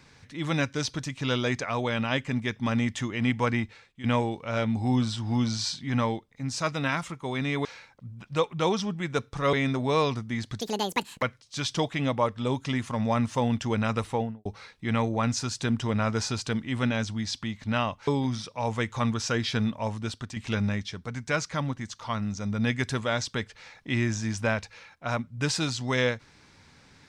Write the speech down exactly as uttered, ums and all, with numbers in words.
Even at this particular late hour, and I can get money to anybody, you know, um, who's, who's, you know, in Southern Africa or anywhere. Th- those would be the pro in the world at these particular days. But, but just talking about locally from one phone to another phone, or, you know, one system to another system, even as we speak now, those of a conversation of this particular nature. But it does come with its cons. And the negative aspect is, is that um, this is where